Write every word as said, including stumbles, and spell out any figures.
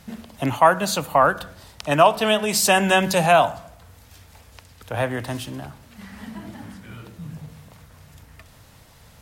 and hardness of heart and ultimately send them to hell. Do I have your attention now?